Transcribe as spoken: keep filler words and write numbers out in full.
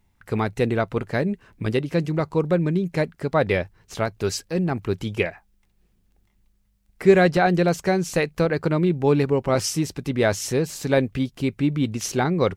Kematian dilaporkan menjadikan jumlah korban meningkat kepada seratus enam puluh tiga. Kerajaan jelaskan sektor ekonomi boleh beroperasi seperti biasa selain P K P B di Selangor